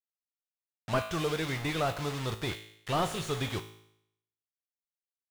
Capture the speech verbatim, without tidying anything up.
മറ്റുള്ളവരെ വിഡ്ഢികളാക്കുന്നത് നിർത്തി ക്ലാസ്സിൽ ശ്രദ്ധിക്കൂ.